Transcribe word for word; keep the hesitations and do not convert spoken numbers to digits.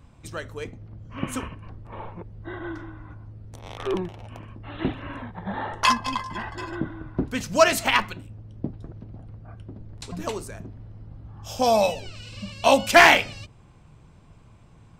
right quick. So bitch, what is happening? What the hell was that? Oh, okay.